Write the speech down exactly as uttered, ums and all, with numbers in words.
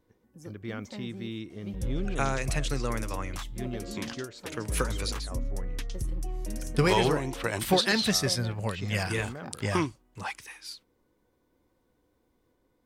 And to be on T V in Union. Uh, intentionally lowering the volume. Union for, for emphasis. California. The way lowering for emphasis. For emphasis is important. Yeah. Yeah. yeah. yeah. Hmm. Like this.